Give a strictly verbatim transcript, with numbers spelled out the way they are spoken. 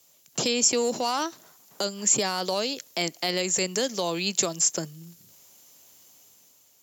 Tay Seow Huah, Eng Siak Loy and Alexander Laurie Johnston.